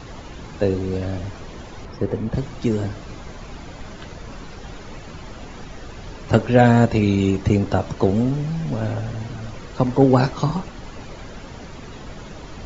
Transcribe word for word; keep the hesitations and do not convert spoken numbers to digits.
từ uh, sự tỉnh thức chưa? Thật ra thì thiền tập cũng uh, không có quá khó.